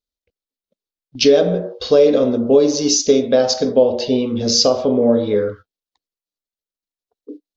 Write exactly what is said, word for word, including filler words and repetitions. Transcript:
Jebb played on the Boise State basketball team his sophomore year.